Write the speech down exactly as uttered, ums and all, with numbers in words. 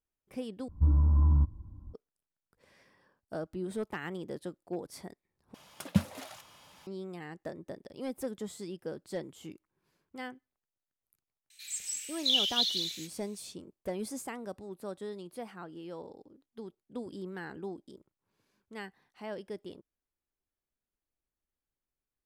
可以录，呃，比如说打你的这个过程。音啊等等的，因为这个就是一个证据。那因为你有到警局申请，等于是三个步骤，就是你最好也有录录音嘛，录影。那还有一个点，